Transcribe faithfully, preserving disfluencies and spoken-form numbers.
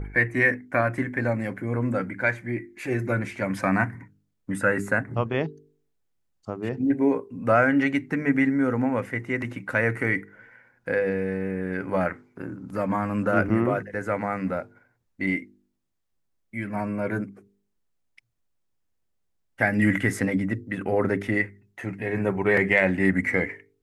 Fethiye tatil planı yapıyorum da birkaç bir şey danışacağım sana. Müsaitsen. Tabii, tabii. Şimdi bu daha önce gittim mi bilmiyorum ama Fethiye'deki Kayaköy eee, var. Hı Zamanında hı. mübadele zamanında bir Yunanların kendi ülkesine gidip biz oradaki Türklerin de buraya geldiği bir köy.